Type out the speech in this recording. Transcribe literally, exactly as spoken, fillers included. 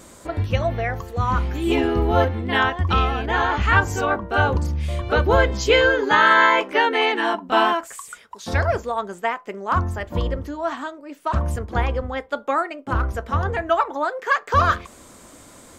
would kill their flock. You would not in a house or boat, but would you like them in a box? Well, sure, as long as that thing locks, I'd feed them to a hungry fox and plague them with the burning pox upon their normal uncut cost.